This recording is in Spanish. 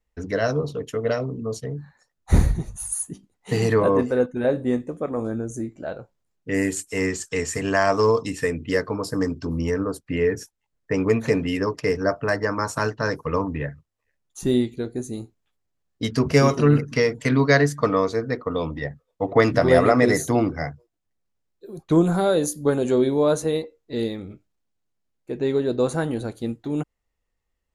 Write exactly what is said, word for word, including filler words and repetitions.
grados, ocho grados, no sé. Sí. La Pero temperatura del viento, por lo menos, sí, claro. es, es, es helado y sentía como se me entumían los pies. Tengo entendido que es la playa más alta de Colombia. Sí, creo que sí. ¿Y tú qué otro, Y qué, qué lugares conoces de Colombia? O cuéntame, bueno, háblame de pues Tunja. Tunja es, bueno, yo vivo hace, em, ¿qué te digo yo? Dos años aquí en Tunja.